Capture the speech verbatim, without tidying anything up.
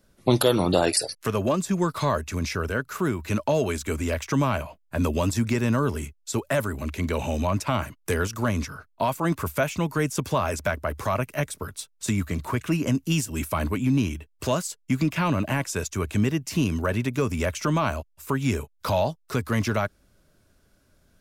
Încă nu, da, exact. For the ones who work hard to ensure their crew can always go the extra mile, and the ones who get in early so everyone can go home on time, there's Grainger, offering professional-grade supplies backed by product experts so you can quickly and easily find what you need. Plus, you can count on access to a committed team ready to go the extra mile for you. Call, click Grainger dot com.